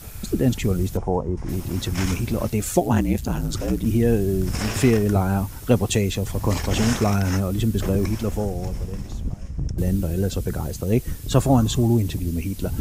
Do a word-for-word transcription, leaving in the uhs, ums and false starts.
danske journalister får et, et interview med Hitler, og det får han efter, han har skrevet de her øh, ferielejre, reportager fra koncentrationslejrene, og ligesom beskrevet Hitler for, hvordan de lander og alle er så begejstrede, ikke? Så får han et solo-interview med Hitler.